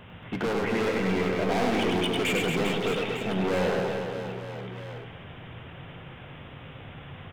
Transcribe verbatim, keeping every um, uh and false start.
You go over here and you, and I usually just push up against it and roll.